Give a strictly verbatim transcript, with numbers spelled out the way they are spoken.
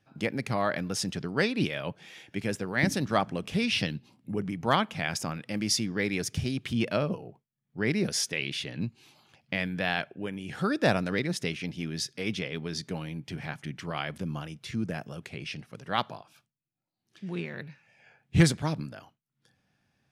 get in the car and listen to the radio, because the Ranson Drop location would be broadcast on N B C Radio's K P O radio station. And that when he heard that on the radio station, he was A J was going to have to drive the money to that location for the drop-off. Weird. Here's a problem, though.